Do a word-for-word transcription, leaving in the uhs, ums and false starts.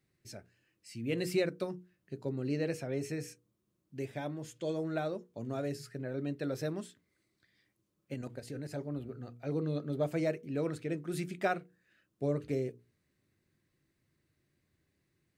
Si bien es cierto que como líderes a veces dejamos todo a un lado, o no a veces, generalmente lo hacemos, en ocasiones algo nos, no, algo no, nos va a fallar y luego nos quieren crucificar porque